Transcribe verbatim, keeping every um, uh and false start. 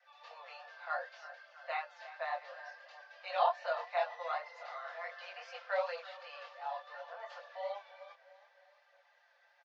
movie, Hearts. That's fabulous. It also capitalizes on our D V C Pro H D algorithm. It's a full